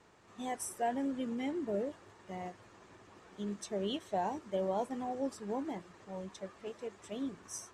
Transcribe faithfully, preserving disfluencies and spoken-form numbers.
He had suddenly remembered that in Tarifa there was an old woman who interpreted dreams.